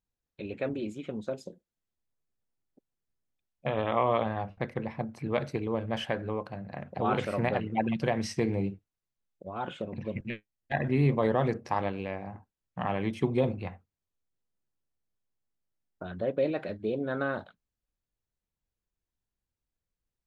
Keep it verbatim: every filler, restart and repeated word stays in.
اللي كان بيأذيه في المسلسل. اه آه، انا فاكر لحد دلوقتي اللي هو المشهد اللي هو كان اول وعرش الخناقه اللي ربنا. بعد ما طلع من السجن دي. وعرش ربنا. الخناقه دي فيرالت على ال على اليوتيوب جامد يعني. فده يبين لك قد ايه ان انا